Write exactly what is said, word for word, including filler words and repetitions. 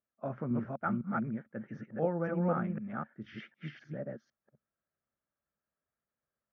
Offer me something that is already mine, yeah? This is less.